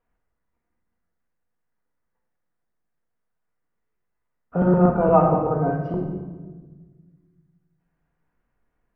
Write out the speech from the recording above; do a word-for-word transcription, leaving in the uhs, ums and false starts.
Eh, kalau akomodasi